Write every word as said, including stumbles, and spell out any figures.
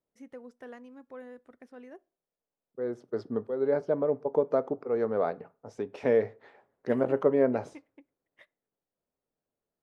si te gusta el anime por, eh, por casualidad. Pues, pues me podrías llamar un poco otaku, pero yo me baño. Así que, ¿qué me recomiendas?